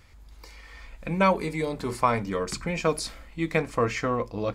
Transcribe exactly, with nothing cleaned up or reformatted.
And now if you want to find your screenshots, you can for sure look